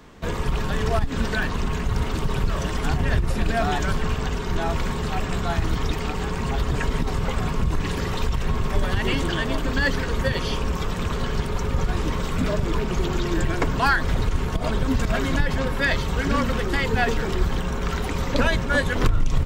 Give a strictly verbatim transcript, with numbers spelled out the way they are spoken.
Tell you what, you're right. Yeah, you see there, right? Now, oh, I need, I need to measure the fish. Mark, let me measure the fish. Bring over the tape measure. Tape measurement.